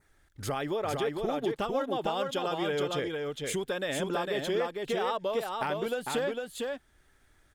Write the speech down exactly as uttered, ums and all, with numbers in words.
Driver આજે ખૂબ ઉતાવળમાં વાહન ચલાવી રહ્યો છે. શું તેને એમ લાગે છે કે આ બસ એમ્બ્યુલન્સ છે?